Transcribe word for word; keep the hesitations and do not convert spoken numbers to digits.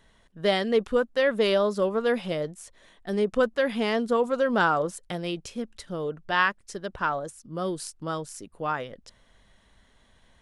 Then they put their veils over their heads, and they put their hands over their mouths, and they tiptoed back to the palace most, mostly quiet.